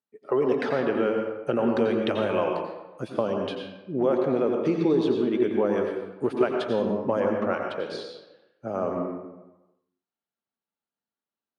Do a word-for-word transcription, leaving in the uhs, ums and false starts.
are in a kind of a, an ongoing dialogue. I find working with other people is a really good way of reflecting on my own practice. Um,